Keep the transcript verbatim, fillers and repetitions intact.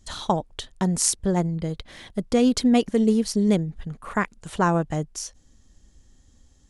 hot and splendid, a day to make the leaves limp and crack the flower beds.